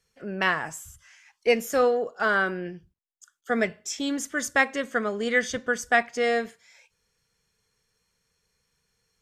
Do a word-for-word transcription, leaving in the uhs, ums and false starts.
mess. And so um, from a team's perspective, from a leadership perspective,